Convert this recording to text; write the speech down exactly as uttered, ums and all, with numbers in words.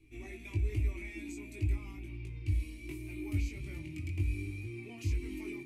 Right now, wave your hands unto God and worship Him.